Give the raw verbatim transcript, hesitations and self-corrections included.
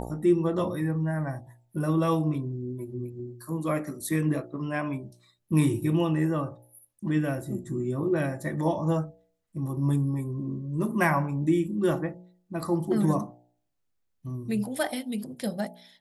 có team có đội, đâm ra là lâu lâu mình mình mình không join thường xuyên được, đâm ra mình nghỉ cái môn đấy rồi. Bây giờ chỉ chủ yếu là chạy bộ thôi, thì một mình mình lúc nào mình đi cũng được đấy, nó không phụ Ừ, thuộc. đúng. Ừ. Mình cũng vậy ấy, mình cũng kiểu vậy.